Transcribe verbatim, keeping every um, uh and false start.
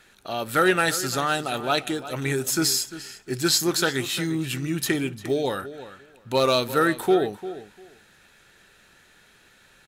Uh, very nice design. I like it. I mean, it's just, it just looks like a huge mutated boar, but uh, very cool.